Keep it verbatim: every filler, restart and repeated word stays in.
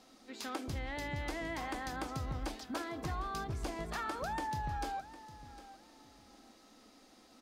Chantel, my dog says, "Oh."